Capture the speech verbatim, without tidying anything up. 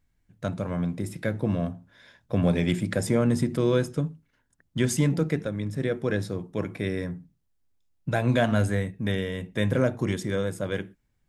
tanto armamentística como, como de edificaciones y todo esto. Yo siento que también sería por eso, porque dan ganas de, de, te entra la curiosidad de saber